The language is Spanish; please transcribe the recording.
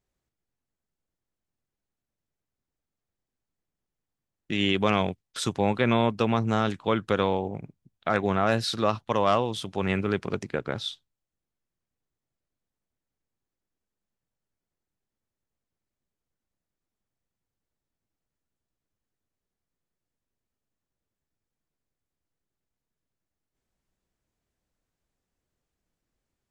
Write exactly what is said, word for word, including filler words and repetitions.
Y bueno, supongo que no tomas nada de alcohol, pero ¿alguna vez lo has probado, suponiendo la hipotética caso?